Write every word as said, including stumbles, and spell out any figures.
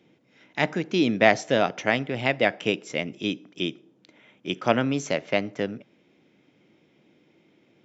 Equity investors are trying to have their cakes and eat it. Economists have fathomed